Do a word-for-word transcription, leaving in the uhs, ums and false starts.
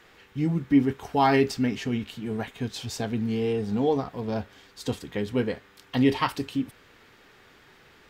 you would be required to make sure you keep your records for seven years and all that other stuff that goes with it. And you'd have to keep